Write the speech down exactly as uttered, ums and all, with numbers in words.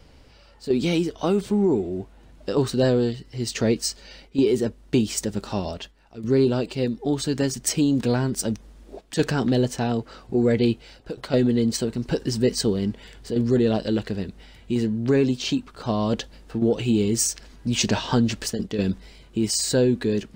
So yeah, he's overall, also there are his traits, he is a beast of a card. I really like him. Also there's a team glance. I took out Militao already, put Coman in so I can put this Witsel in, so I really like the look of him. He's a really cheap card for what he is. You should one hundred percent do him. He is so good.